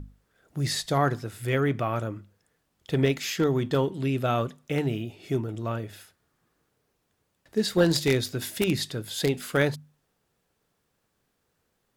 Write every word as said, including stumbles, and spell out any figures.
We start at the very bottom to make sure we don't leave out any human life. This Wednesday is the feast of Saint Francis.